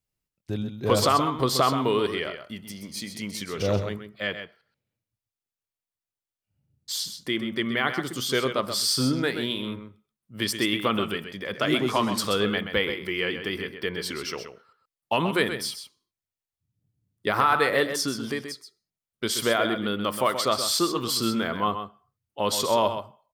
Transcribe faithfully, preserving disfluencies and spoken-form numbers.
Det, på, ja. samme, på samme måde her, i din, din situation, ja. ikke? At det, det er mærkeligt, hvis du sætter dig ved siden af en, hvis det ikke var nødvendigt, at der ikke kom en tredje mand bag ved jer i det her, den her situation. Omvendt, jeg har det altid lidt besværligt med, når folk så sidder ved siden af mig, og så